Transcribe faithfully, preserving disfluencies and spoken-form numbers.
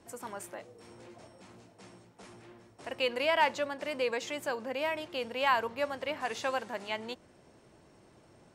असं समजतंय। तर केंद्रीय राज्यमंत्री देवश्री चौधरी आणि केंद्रीय आरोग्य मंत्री हर्षवर्धन यांनी